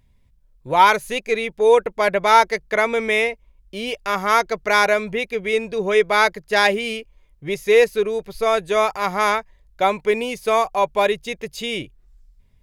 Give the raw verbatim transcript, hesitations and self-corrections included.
वार्षिक रिपोर्ट पढ़बाक क्रममे ई अहाँक प्रारम्भिक बिन्दु होयबाक चाही, विशेष रूपसँ जँ अहाँ कम्पनीसँ अपरिचित छी।